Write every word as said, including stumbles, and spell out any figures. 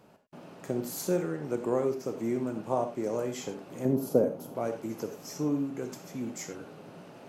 Considering the growth of human population, insects might be the food of the future.